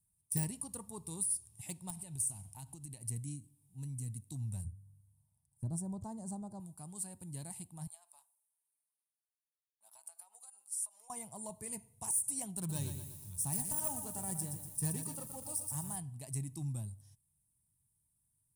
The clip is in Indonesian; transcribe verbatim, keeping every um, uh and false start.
Jariku terputus, hikmahnya besar. Aku tidak jadi menjadi tumbal. Karena saya mau tanya sama kamu, kamu saya penjara hikmahnya apa? Nah kata kamu kan semua yang Allah pilih pasti yang terbaik. Saya tahu kata raja, jariku terputus aman, gak jadi tumbal.